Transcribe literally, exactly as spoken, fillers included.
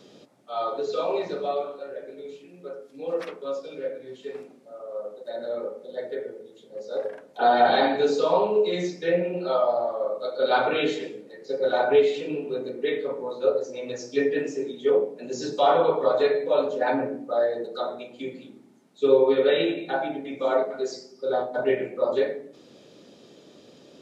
Uh, the song is about a revolution, but more of a personal revolution uh, than a collective revolution as such. Uh, and the song is then uh, a collaboration. It's a collaboration with a great composer. His name is Clinton Cerijo, and this is part of a project called Jammin by the company Q T. So we're very happy to be part of this collaborative project.